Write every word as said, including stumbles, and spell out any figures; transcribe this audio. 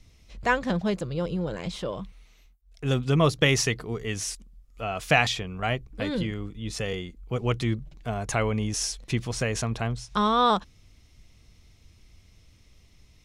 Duncan 会怎么用英文来说？ The the most basic is uh, fashion, right? Like、mm. you you say what what do uh, Taiwanese people say sometimes? 哦。